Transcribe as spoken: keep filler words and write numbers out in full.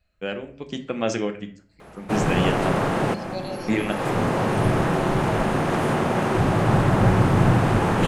Quedar un poquito más gordito. Entonces de ahí ya. Y una.